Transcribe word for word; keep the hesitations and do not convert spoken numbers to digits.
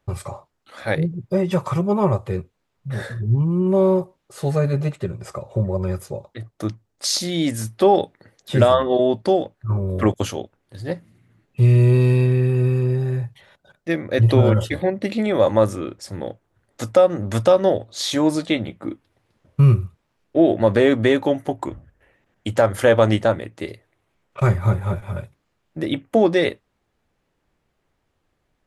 なんですか？はい。え、じゃあカルボナーラって、ど、どんな素材でできてるんですか？本場のやつは。えっと、チーズとチーズ。卵黄とあの、黒胡椒ですね。へえ、で、えっ勉強になりと、基ました。本的にはまず、その、豚、豚の塩漬け肉うん。を、まあ、ベー、ベーコンっぽく炒め、フライパンで炒めて、はいはいはいはい。で、一方で、